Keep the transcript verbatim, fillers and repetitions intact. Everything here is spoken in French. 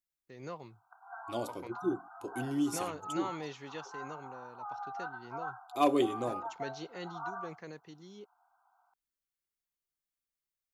C'est énorme. Non, c'est pas contre. beaucoup. Pour une nuit, c'est Non, rien du non, tout. mais je veux dire, c'est énorme, la- l'appart hôtel, il est énorme. Ah ouais, il est Euh, énorme. Tu m'as dit un lit double, un canapé lit.